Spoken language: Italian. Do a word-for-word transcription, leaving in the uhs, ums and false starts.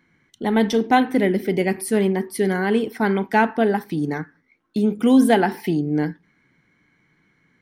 La maggior parte delle federazioni nazionali fanno capo alla F I N A, inclusa la F I N.